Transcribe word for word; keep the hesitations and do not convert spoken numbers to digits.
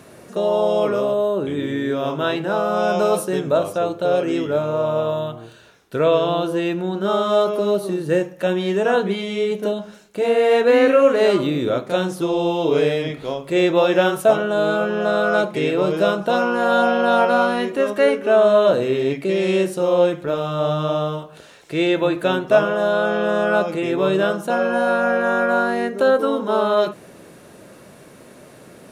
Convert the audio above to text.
Skolo ua mainado sen basautariura. Trozemunako zuzet kamiderabito, que berule yua canzuen, que voy danzar la la la, que voy cantar la la la, entes que crae que soy pra. Que voy cantar la la la, que voy danzar la la la, enta duma.